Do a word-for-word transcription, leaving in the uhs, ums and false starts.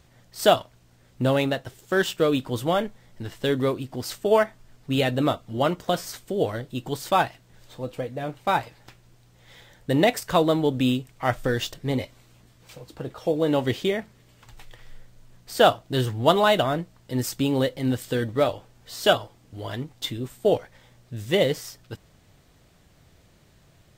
So, knowing that the first row equals one and the third row equals four, we add them up. one plus four equals five. So let's write down five. The next column will be our first minute. So let's put a colon over here. So, there's one light on, and it's being lit in the third row. So, one, two, four. This,